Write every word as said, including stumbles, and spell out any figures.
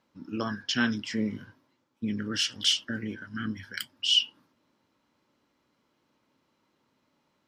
Lon Chaney Junior in Universal's earlier Mammy films.